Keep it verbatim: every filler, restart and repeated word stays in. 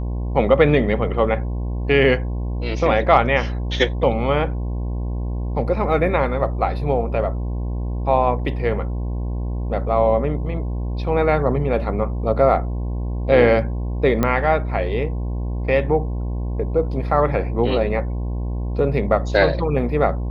ผมก็เป็นหนึ่งในผลกระทบนะคืออืสมัยก่อนเนี่ยผม ผมก็ทำอะไรได้นานนะแบบหลายชั่วโมงแต่แบบพอปิดเทอมอ่ะแบบเราไม่ไม่ช่วงแรกๆเราไม่มีอะไรทำเนาะเราก็แบบเออมตื่นมาก็ไถ Facebook เสร็จปุ๊บกินข้าวก็ไถ Facebook อืมอะไรเงี้ยจนถึงแบบใช่ช่วงช่วงหนึ่งที่แบบ